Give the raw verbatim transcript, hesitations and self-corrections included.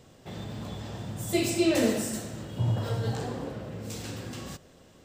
sixty minutes.